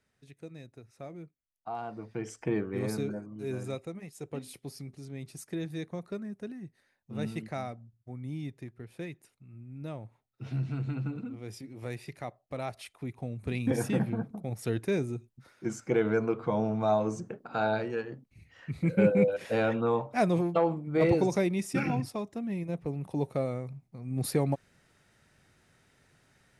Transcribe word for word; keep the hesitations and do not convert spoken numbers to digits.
de caneta, sabe? Ah, dá pra E escrever, né? você, Verdade. exatamente, você pode, tipo, simplesmente escrever com a caneta ali. Vai ficar Hum. bonito e perfeito? Não. Vai, fi- vai ficar prático e compreensível? Com certeza. Escrevendo com o mouse. Ai, ai. É, não. É, no, dá pra Talvez. colocar inicial só também, né? Pra não colocar, não ser uma